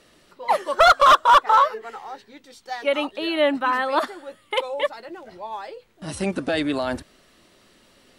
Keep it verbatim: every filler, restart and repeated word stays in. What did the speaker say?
Cool. Okay, I'm going to ask you to stand Getting up. Getting eaten by a lot. With goals. I don't know why. I think the baby lion.